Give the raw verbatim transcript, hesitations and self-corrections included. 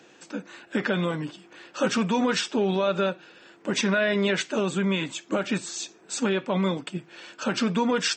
эканомікі. Хачу думаць, што ўлада пачынае нешта разумець, бачыць свае памылкі. Хачу думаць,